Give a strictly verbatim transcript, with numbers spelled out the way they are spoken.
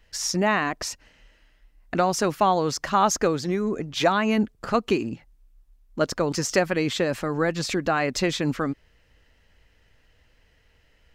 snacks. It also follows Costco's new giant cookie. Let's go to Stephanie Schiff, a registered dietitian from